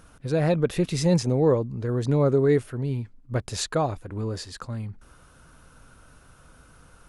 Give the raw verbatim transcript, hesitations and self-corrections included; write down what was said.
As I had but fifty cents in the world, there was no other way for me but to scoff at Willis's claim.